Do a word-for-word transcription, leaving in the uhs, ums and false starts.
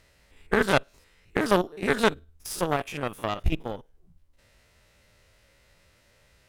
Here's a here's a here's a selection of uh, people